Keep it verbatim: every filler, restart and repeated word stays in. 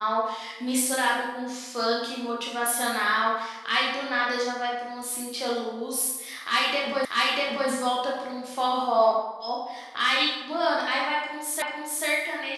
misturado com funk motivacional, aí do nada já vai para uma Cintia Luz, aí depois aí depois volta para um forró, aí, mano, aí vai para um sertanejo